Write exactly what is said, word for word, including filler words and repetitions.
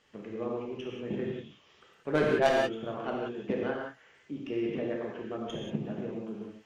aunque llevamos muchos meses, por no decir años, trabajando este tema y que se haya confirmado esa licitación,